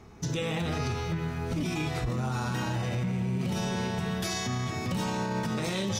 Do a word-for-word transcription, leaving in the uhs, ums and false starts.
Dad, he cried, and